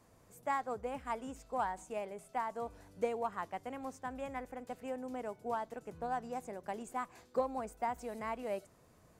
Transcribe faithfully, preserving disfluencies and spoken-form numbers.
estado de Jalisco hacia el estado de Oaxaca. Tenemos también al Frente Frío número cuatro, que todavía se localiza como estacionario.